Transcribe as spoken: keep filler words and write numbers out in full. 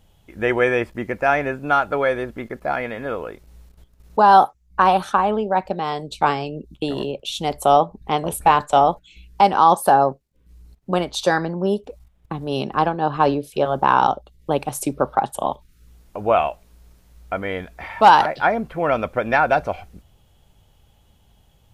the way they speak Italian is not the way they speak Italian in Italy. Well, I highly recommend trying the schnitzel and the okay. spatzel. And also, when it's German week, I mean, I don't know how you feel about like a super pretzel. Well, I mean, but I, I am torn on the pre- now. That's a